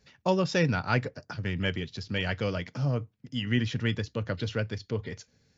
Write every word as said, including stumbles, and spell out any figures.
Although saying that, I, I mean, maybe it's just me. I go like, oh, you really should read this book. I've just read this book. It's